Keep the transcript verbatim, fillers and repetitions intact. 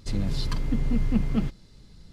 Singers.